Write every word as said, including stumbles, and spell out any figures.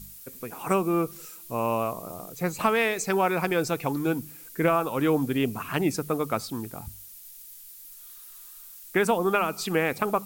또 여러 그 어, 사회 생활을 하면서 겪는 그러한 어려움들이 많이 있었던 것 같습니다. 그래서 어느 날 아침에 창밖